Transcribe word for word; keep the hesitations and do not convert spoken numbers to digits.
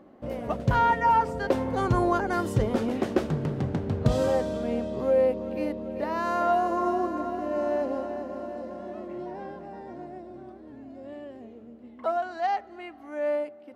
For all those that don't know what I'm saying, let me break it down. Oh, let me break it